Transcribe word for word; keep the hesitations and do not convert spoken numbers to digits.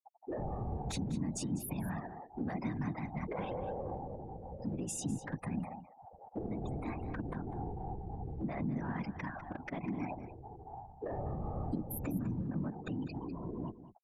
君の人生はまだまだ長い。嬉しいことや泣きたいこと、何があるかわからない。いつでも守っている。